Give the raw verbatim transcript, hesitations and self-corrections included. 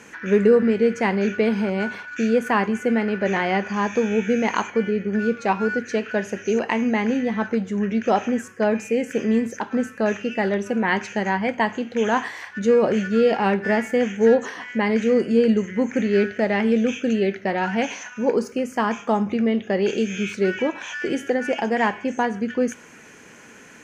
Video मेरे channel पे है कि ये साड़ी से मैंने बनाया था, तो वो भी मैं आपको दे दूँगी, चाहो तो चेक कर सकती हो। एंड मैंने यहाँ पे ज्वेलरी को अपने स्कर्ट से मींस अपने स्कर्ट के कलर से मैच करा है, ताकि थोड़ा जो ये ड्रेस है वो मैंने जो ये लुक बुक क्रिएट करा है, ये लुक क्रिएट करा है, वो उसके साथ कॉम्प्लीमेंट करे एक दूसरे को। तो इस तरह से अगर आपके पास भी कोई